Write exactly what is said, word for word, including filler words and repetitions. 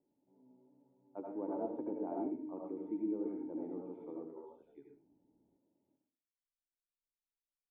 Actuarà de secretari el que ho sigui de l'Ajuntament on es celebra la sessió.